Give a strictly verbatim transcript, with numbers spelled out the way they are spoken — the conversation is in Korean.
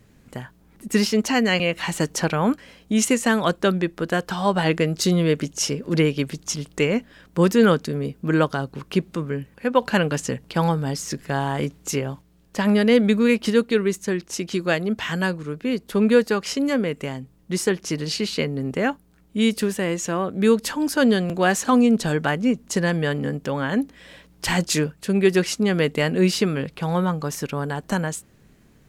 들으신 찬양의 가사처럼 이 세상 어떤 빛보다 더 밝은 주님의 빛이 우리에게 비칠 때 모든 어둠이 물러가고 기쁨을 회복하는 것을 경험할 수가 있지요. 작년에 미국의 기독교 리서치 기관인 바나그룹이 종교적 신념에 대한 리서치를 실시했는데요. 이 조사에서 미국 청소년과 성인 절반이 지난 몇 년 동안 자주 종교적 신념에 대한 의심을 경험한 것으로 나타났습니다.